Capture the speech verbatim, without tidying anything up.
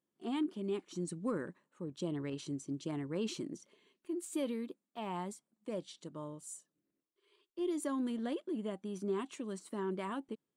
and connections were, for generations and generations, considered as vegetables. It is only lately that these naturalists found out that